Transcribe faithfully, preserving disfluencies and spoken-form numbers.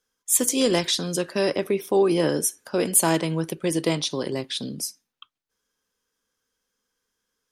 City elections occur every four years, coinciding with the presidential elections.